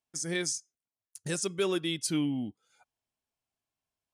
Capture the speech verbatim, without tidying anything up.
his his ability to